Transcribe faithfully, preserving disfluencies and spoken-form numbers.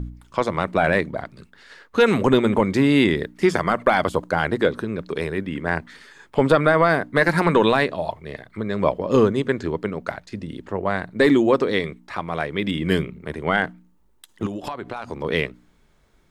เขาสามารถแปลได้อีกแบบนึงเพื่อนผมคนนึงเป็นคนที่ที่สามารถแปลประสบการณ์ที่เกิดขึ้นกับตัวเองได้ดีมากผมจำได้ว่าแม้กระทั่งมันโดนไล่ออกเนี่ยมันยังบอกว่าเออนี่เป็นถือว่าเป็นโอกาสที่ดีเพราะว่าได้รู้ว่าตัวเองทำอะไรไม่ดีหนึ่งหมายถึงว่ารู้ข้อผิดพลาดของตัวเอง